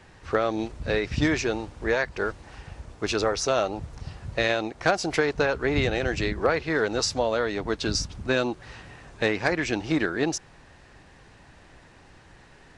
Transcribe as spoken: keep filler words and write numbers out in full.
from a fusion reactor, which is our sun, and concentrate that radiant energy right here in this small area, which is then a hydrogen heater. In